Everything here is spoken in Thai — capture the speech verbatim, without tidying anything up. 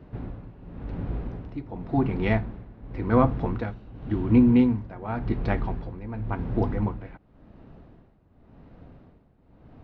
ที่ผมพูดอย่างเงี้ยถึงแม้ว่าผมจะอยู่นิ่งๆแต่ว่าจิตใจของผมนี่มันปั่นป่วนไปหมดเลยครับ